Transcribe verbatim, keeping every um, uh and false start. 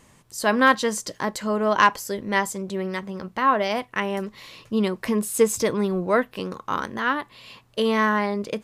So I'm not just a total absolute mess and doing nothing about it. I am, you know, consistently working on that. And it's